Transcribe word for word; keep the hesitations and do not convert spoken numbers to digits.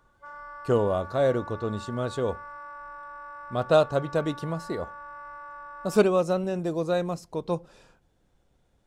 今日は帰ることにしましょう。またたびたび来ますよ。それは残念でございますこと。